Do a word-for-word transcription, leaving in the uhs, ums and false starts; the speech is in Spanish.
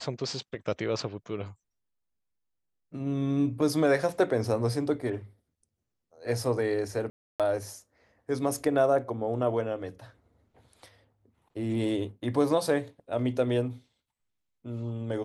son tus expectativas a futuro? Mm, pues me dejaste pensando, siento que eso de ser papá es, es más que nada como una buena meta. Y, y pues no sé, a mí también mm, me